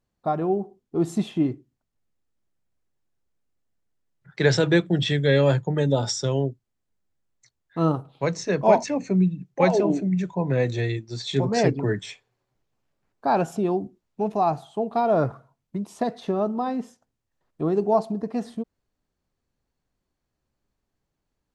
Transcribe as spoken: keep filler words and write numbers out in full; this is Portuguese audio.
Cara, eu, eu assisti. Queria saber contigo aí uma recomendação. Ah, Pode ser, pode ser ó, um filme, pode ser um qual filme de comédia aí, do estilo que você comédia? curte. Cara, assim, eu, vamos falar, sou um cara vinte e sete anos, mas eu ainda gosto muito daqueles filmes